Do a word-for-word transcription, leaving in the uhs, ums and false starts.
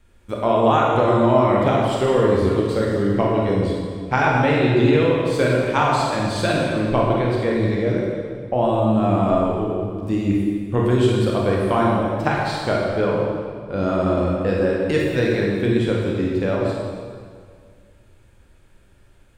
A lot going on. Our top stories, it looks like the Republicans have made a deal. Senate, House and Senate Republicans getting together on uh, the provisions of a final tax cut bill, uh, that if they can finish up the details,